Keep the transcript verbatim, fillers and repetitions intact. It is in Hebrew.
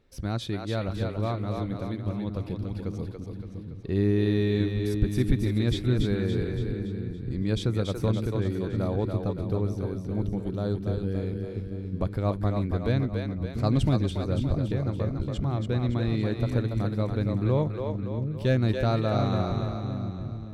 מאז שהגיעה לחברה, מאז הם תמיד בנו אותה כדמות כזאת. ספציפית, אם יש לזה, אם יש איזה רצון כדי להראות אותה בתור איזו דמות מובילה יותר בקרב בני בן, חד משמעית יש לזה השפעה, כן, אבל נשמע, בין אם הייתה חלק מהקרב, בין אם לא, כן הייתה לה...